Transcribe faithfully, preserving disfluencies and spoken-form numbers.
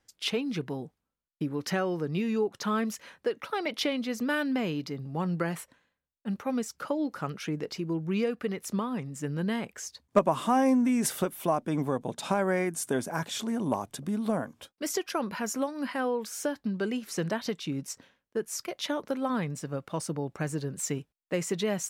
changeable. He will tell the New York Times that climate change is man-made in one breath and promise coal country that he will reopen its mines in the next. But behind these flip-flopping verbal tirades, there's actually a lot to be learnt. Mister Trump has long held certain beliefs and attitudes that sketch out the lines of a possible presidency. They suggest